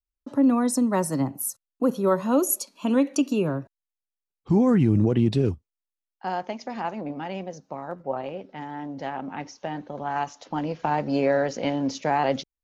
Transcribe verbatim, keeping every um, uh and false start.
Entrepreneurs in Residence with your host, Henrik de Geer. Who are you and what do you do? Uh, thanks for having me. My name is Barb White, and um, I've spent the last twenty-five years in strategy